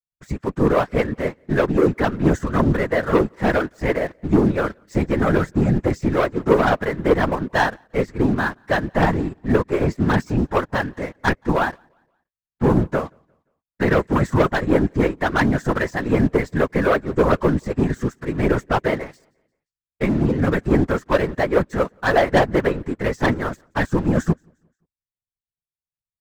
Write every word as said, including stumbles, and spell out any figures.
Si futuro agente lo vio y cambió su nombre de Roy Harold Scherer junior, se llenó los dientes y lo ayudó a aprender a montar, esgrima, cantar y, lo que es más importante, actuar. Punto. Pero fue su apariencia y tamaño sobresalientes lo que lo ayudó a conseguir sus primeros papeles. En mil novecientos cuarenta y ocho, a la edad de veintitrés años, asumió su